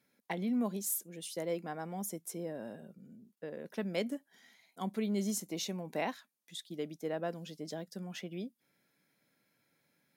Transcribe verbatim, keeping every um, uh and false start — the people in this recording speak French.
À l'île Maurice, où je suis allée avec ma maman, c'était euh, euh, Club Med. En Polynésie, c'était chez mon père, puisqu'il habitait là-bas, donc j'étais directement chez lui.